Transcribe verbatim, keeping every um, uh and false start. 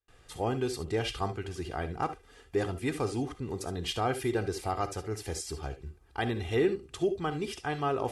Freundes und der strampelte sich einen ab, während wir versuchten, uns an den Stahlfedern des Fahrradsattels festzuhalten. Einen Helm trug man nicht einmal auf